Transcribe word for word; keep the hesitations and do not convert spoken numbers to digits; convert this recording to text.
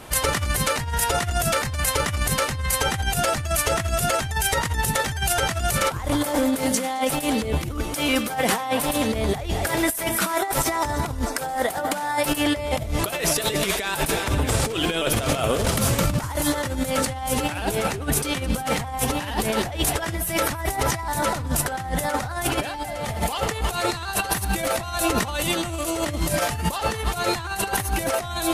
बढ़ाइले लइकन से खर्चा हम करवाइले कैसे चलेगी का फुल व्यवस्था बा हो पार्लर में जाइए ब्यूटी बढ़ाइले लइकन से खर्चा हम करवाइले बॉबी बनारस के पान भइलू बॉबी बनारस के पान